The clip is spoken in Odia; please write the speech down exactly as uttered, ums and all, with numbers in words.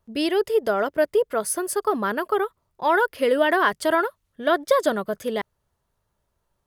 ବିରୋଧୀ ଦଳ ପ୍ରତି ପ୍ରଶଂସକମାନଙ୍କର ଅଣଖେଳୁଆଡ଼ ଆଚରଣ ଲଜ୍ଜାଜନକ ଥିଲା